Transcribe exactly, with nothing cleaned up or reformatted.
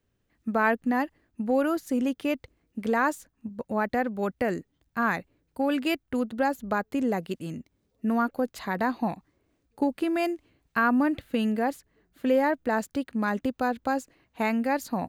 ᱵᱟᱨᱜᱱᱟᱨ borosilicate glass water bottle ᱟᱨ Colgate toothbrush ᱵᱟᱹᱛᱤᱞ ᱞᱟᱹᱜᱤᱫ ᱤᱧ ᱾ ᱱᱚᱣᱟ ᱠᱚ ᱪᱷᱟᱰᱟᱦᱚᱸ, Cookieman almond fingers, ᱯᱷᱞᱮᱭᱟᱨ plastics multipurpose hangers ᱦᱚ